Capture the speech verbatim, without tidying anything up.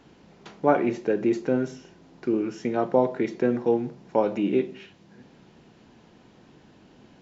What IS The distance to Singapore Christian Home For The Aged